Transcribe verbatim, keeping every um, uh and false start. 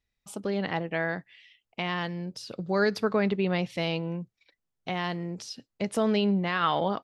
possibly an editor, and words were going to be my thing. And it's only now